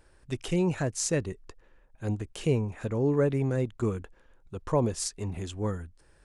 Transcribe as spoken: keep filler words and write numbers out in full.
The king had said it, and the king had already made good the promise in his word.